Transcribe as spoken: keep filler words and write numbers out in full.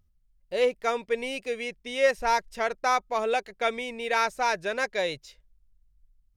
एहि कम्पनीक वित्तीय साक्षरता पहलक कमी निराशाजनक अछि।